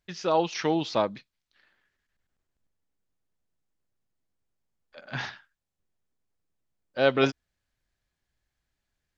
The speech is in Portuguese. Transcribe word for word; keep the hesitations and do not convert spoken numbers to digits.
aos shows, sabe? É, Brasil.